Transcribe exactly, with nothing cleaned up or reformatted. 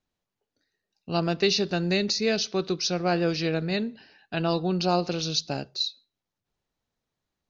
La mateixa tendència es pot observar lleugerament en alguns altres estats.